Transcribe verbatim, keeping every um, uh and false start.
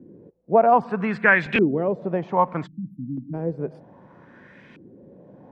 What else did these guys do? Where else do they show up in Scripture? These guys that